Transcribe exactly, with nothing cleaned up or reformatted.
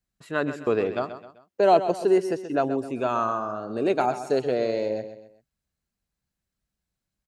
Sì, una discoteca, però al posto di esserci la musica nelle casse c'è